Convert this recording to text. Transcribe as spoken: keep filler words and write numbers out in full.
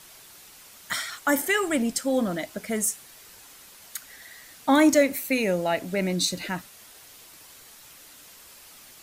I feel really torn on it, because I don't feel like women should have